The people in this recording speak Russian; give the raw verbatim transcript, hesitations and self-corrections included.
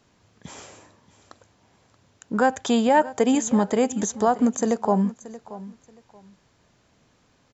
гадкий я три смотреть бесплатно целиком